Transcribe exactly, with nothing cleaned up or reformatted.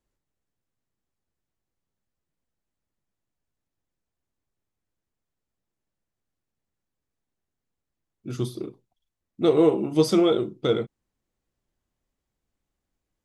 Justo. Não, não, você não é. Pera.